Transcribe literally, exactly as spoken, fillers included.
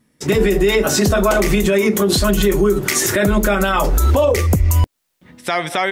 D V D, assista agora o vídeo aí, produção de Rui, se inscreve no canal. Pô! Salve, salve!